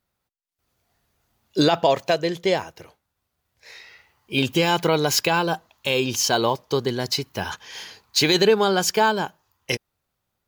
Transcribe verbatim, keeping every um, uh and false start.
La porta del teatro. Il teatro alla Scala è il salotto della città. Ci vedremo alla Scala